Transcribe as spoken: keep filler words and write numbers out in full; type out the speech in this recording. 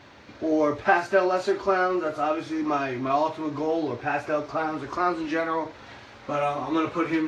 or pastel lesser clowns. That's obviously my, my ultimate goal, or pastel clowns, or clowns in general. But uh, I'm going to put him